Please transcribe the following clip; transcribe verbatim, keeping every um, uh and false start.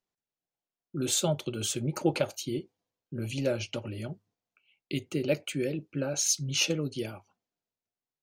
Le centre de ce micro-quartier, le village d'Orléans, était l'actuelle place Michel-Audiard.